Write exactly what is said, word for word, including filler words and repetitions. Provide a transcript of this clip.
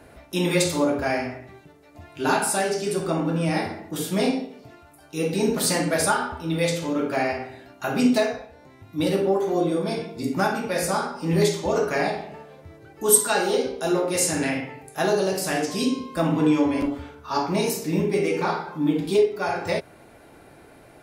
Invest हो रखा है। लार्ज साइज की जो कंपनी है उसमें अठारह परसेंट पैसा इन्वेस्ट हो रखा है। अभी तक मेरे पोर्टफोलियो में जितना भी पैसा इन्वेस्ट हो रखा है उसका ये एलोकेशन है अलग अलग साइज की कंपनियों में। आपने स्क्रीन पे देखा मिड कैप का अर्थ है